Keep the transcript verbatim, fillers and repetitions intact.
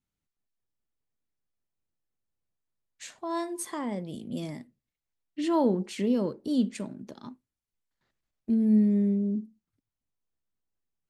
川菜里面肉只有一种的，嗯，